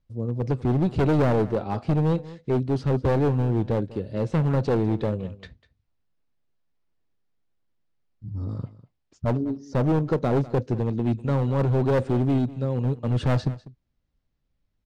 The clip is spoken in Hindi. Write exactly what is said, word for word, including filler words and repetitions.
मतलब फिर भी खेले जा रहे थे, आखिर में एक दो साल पहले उन्होंने रिटायर किया। ऐसा होना चाहिए रिटायरमेंट। हाँ, सभी सभी उनका तारीफ करते थे, मतलब इतना उम्र हो गया फिर भी इतना उन्हें अनुशासित